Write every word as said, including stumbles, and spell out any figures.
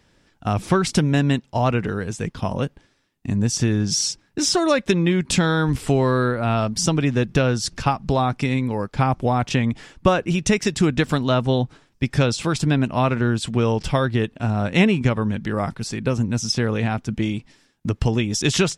uh, First Amendment auditor, as they call it. And this is this is sort of like the new term for uh, somebody that does cop blocking or cop watching, but he takes it to a different level because First Amendment auditors will target uh, any government bureaucracy. It doesn't necessarily have to be the police. It's just